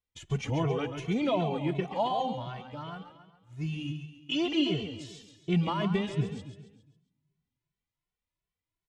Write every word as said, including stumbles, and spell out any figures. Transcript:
But you're Latino. You can. Oh my God, the idiots in my business.